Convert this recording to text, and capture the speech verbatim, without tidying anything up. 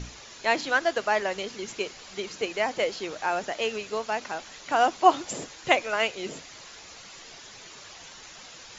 Yeah, she wanted to buy Laneige lipstick. Lipstick. Then after that, she, I was like, hey, we go buy Color, Colourpop's tagline is